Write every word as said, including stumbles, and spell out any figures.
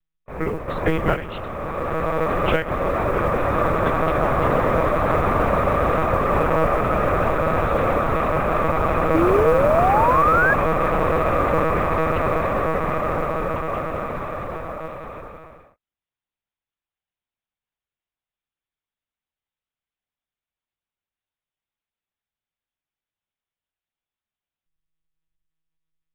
Speed managed. Check.